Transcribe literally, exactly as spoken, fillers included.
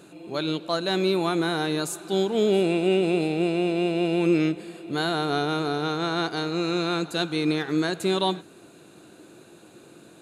والقلم وما يسطرون ما أنت بنعمة ربك